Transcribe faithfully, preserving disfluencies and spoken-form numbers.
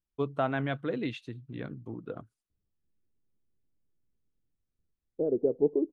botar na minha playlist, Young Buddha. É, daqui a pouco eu